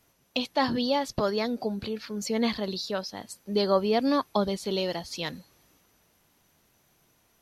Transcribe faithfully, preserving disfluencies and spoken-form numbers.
Estas vías podían cumplir funciones religiosas, de gobierno o de celebración.